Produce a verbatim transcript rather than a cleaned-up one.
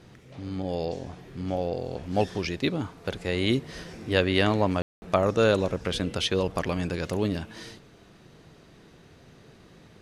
molt, molt, molt positiva, perquè ahir hi havia la major part de la representació del Parlament de Catalunya.